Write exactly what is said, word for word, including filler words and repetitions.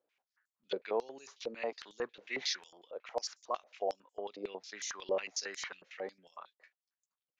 The goal is to make LibVisual a cross-platform audio visualization framework.